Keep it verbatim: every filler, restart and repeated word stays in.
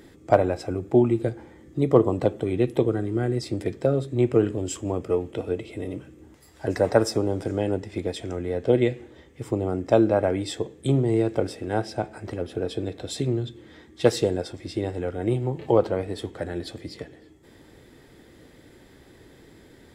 para la salud pública, ni por contacto directo con animales infectados, ni por el consumo de productos de origen animal. Al tratarse de una enfermedad de notificación obligatoria, es fundamental dar aviso inmediato al SENASA ante la observación de estos signos, ya sea en las oficinas del organismo o a través de sus canales oficiales.